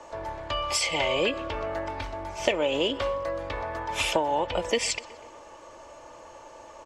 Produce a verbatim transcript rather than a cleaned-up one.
two, three, four of the